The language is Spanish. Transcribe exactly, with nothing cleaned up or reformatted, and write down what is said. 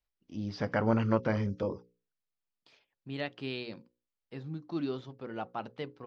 y sacar buenas notas en todo. Mira que es muy curioso, pero la parte de